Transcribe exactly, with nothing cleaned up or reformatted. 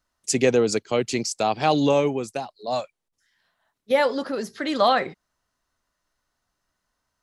together as a coaching staff. How low was that low? Yeah, look, it was pretty low.